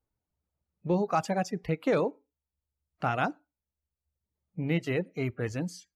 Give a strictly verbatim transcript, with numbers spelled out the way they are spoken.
বহু কাছাকাছি থেকেও তারা নিজের এই প্রেজেন্স